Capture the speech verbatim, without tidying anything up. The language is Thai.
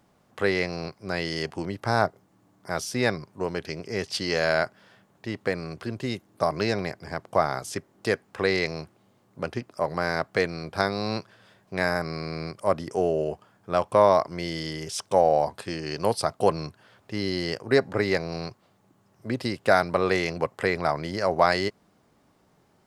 เพลงในภูมิภาคอาเซียนรวมไปถึงเอเชียที่เป็นพื้นที่ต่อเนื่องเนี่ยนะครับกว่าสิบเจ็ดเพลงบันทึกออกมาเป็นทั้งงานออดิโอแล้วก็มีสกอร์คือโน้ตสากลที่เรียบเรียงวิธีการบรรเลงบทเพลงเหล่านี้เอาไว้